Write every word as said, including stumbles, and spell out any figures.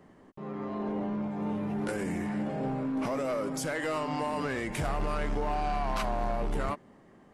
Hey, hold up, take a moment, count my guap.